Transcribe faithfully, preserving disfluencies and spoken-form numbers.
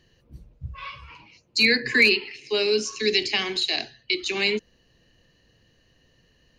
Deer Creek flows through the township. It joins